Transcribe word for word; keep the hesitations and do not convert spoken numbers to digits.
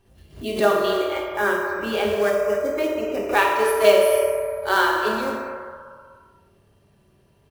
You don't need um, to be any more specific. You can practice this um, in your